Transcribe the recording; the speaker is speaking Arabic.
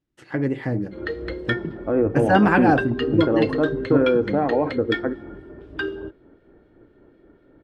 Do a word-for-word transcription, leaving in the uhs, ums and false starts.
في الحاجه دي حاجه. ايوه بس اهم طبعا حاجه اكيد. في انت الموضوع لو ده خدت ساعه واحده في الحاجه